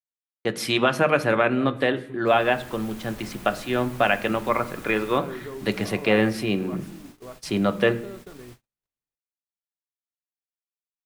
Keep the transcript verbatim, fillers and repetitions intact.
Que si vas a reservar en un hotel, lo hagas con mucha anticipación para que no corras el riesgo de que se queden sin, sin hotel.